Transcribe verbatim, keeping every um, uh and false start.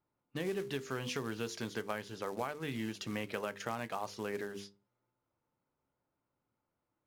Negative differential resistance devices are widely used to make electronic oscillators.